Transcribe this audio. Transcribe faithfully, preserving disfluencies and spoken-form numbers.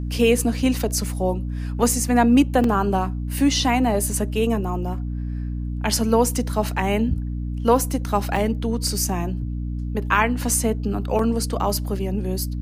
Käse nach Hilfe zu fragen. Was ist, wenn ein Miteinander viel scheiner ist als ein Gegeneinander? Also lass dich drauf ein, lass dich drauf ein, du zu sein. Mit allen Facetten und allem, was du ausprobieren willst.